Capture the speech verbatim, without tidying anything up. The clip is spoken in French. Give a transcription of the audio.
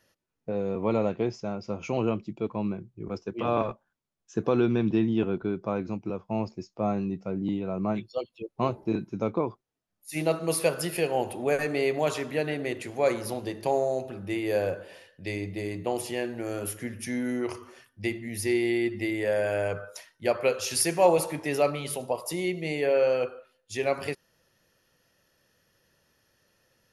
Euh, voilà, la Grèce, ça, ça change un petit peu quand même. Tu vois, c'est Oui, oui, pas, c'est pas le même délire que, par exemple, la France, l'Espagne, l'Italie, l'Allemagne. Hein, exactement. t'es, t'es d'accord? C'est une atmosphère différente. Ouais, mais moi j'ai bien aimé. Tu vois, ils ont des temples, des, euh, des, des d'anciennes euh, sculptures, des musées, des. Euh, il y a plein. Je sais pas où est-ce que tes amis ils sont partis, mais euh, j'ai l'impression